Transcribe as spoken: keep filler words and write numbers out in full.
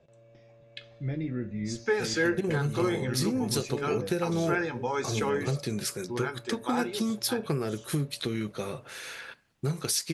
今の神社とかお寺の、あの、なんていうんですかね、独特な緊張感のある空気というか、なんか敷